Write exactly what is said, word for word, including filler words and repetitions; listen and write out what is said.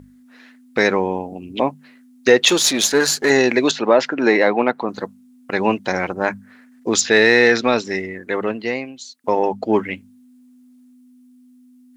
pero no. De hecho, si usted es, eh, le gusta el básquet, le hago una contrapregunta, ¿verdad? ¿Usted es más de LeBron James o Curry?